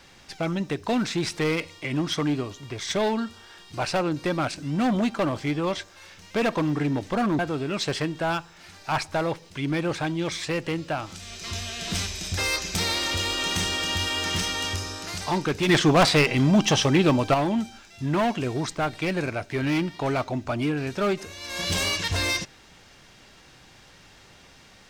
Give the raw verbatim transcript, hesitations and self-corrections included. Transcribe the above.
Principalmente consiste en un sonido de soul basado en temas no muy conocidos, pero con un ritmo pronunciado de los sesenta hasta los primeros años setenta. Aunque tiene su base en mucho sonido Motown, no le gusta que le relacionen con la compañía de Detroit.